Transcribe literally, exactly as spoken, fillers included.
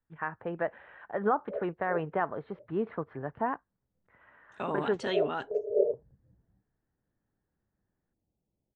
happy. But a love between fairy and devil is just beautiful to look at. Oh, I tell you what.